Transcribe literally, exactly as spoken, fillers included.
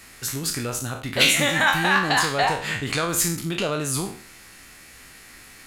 es losgelassen habe, die ganzen Ideen und so weiter. Ich glaube, es sind mittlerweile so